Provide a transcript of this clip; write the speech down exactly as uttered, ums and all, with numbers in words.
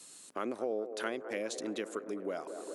On the whole, time passed indifferently well.